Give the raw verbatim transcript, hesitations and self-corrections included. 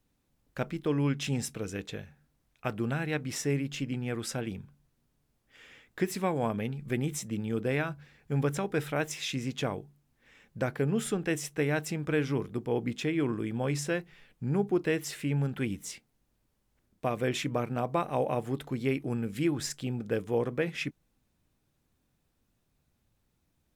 Capitolul cincisprezece. Adunarea bisericii din Ierusalim. Câțiva oameni, veniți din Iudeea, învățau pe frați și ziceau: dacă nu sunteți tăiați împrejur după obiceiul lui Moise, nu puteți fi mântuiți. Pavel și Barnaba au avut cu ei un viu schimb de vorbe și